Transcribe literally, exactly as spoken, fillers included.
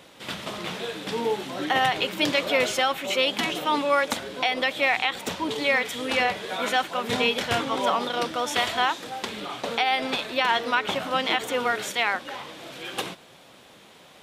Uh, ik vind dat je er zelfverzekerd van wordt en dat je er echt goed leert hoe je jezelf kan verdedigen, wat de anderen ook al zeggen. En ja, het maakt je gewoon echt heel erg sterk.